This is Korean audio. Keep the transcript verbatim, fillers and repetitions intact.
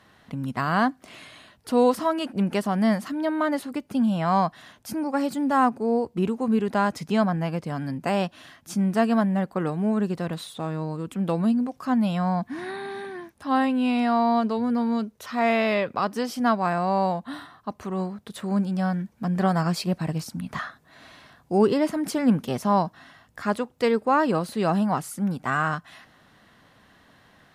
드립니다. 조성익님께서는 삼 년 만에 소개팅해요. 친구가 해준다 하고 미루고 미루다 드디어 만나게 되었는데 진작에 만날 걸 너무 오래 기다렸어요. 요즘 너무 행복하네요. 다행이에요. 너무너무 잘 맞으시나 봐요. 앞으로 또 좋은 인연 만들어 나가시길 바라겠습니다. 오일삼칠님께서 가족들과 여수 여행 왔습니다.